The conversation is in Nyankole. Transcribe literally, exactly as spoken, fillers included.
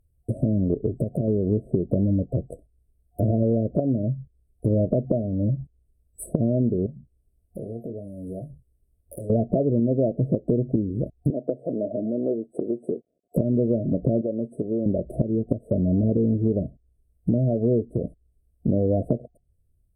ihango etakayegyesibwa n'omutaka. Aha yakana eyakataano Sande eyokubanza eyakabiri n'eyakashatu erikwija nakashana hamwe n'ebicu bikye kandi za mukaaga n'ekibunda tihariyo kashana nari enjura nahabwekyo nobaasa